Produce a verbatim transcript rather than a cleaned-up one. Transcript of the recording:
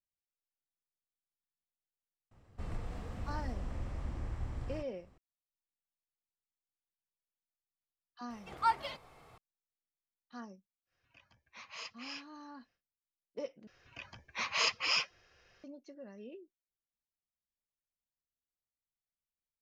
はい。ええ。はい。はい。ああ。え、いちにちぐらい？